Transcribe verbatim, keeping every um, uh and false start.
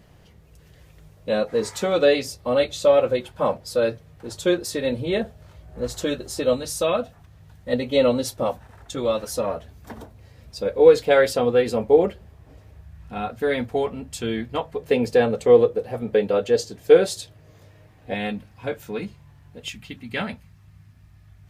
Now there's two of these on each side of each pump. So there's two that sit in here, and there's two that sit on this side, and again on this pump, two either side. So always carry some of these on board. Uh, very important to not put things down the toilet that haven't been digested first, and hopefully that should keep you going.